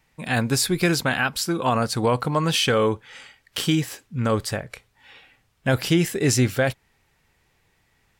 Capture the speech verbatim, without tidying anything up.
And this week it is my absolute honor to welcome on the show Keith Notek. Now, Keith is a veteran